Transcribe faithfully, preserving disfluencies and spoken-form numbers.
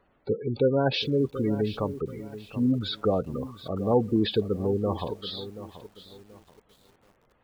The international cleaning company Hughes Gardner are now based in the Manor House.